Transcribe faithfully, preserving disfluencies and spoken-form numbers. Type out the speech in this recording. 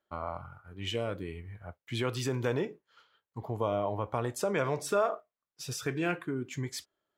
à déjà des, à plusieurs dizaines d'années. Donc on va, on va parler de ça. Mais avant de ça, ça serait bien que tu m'expliques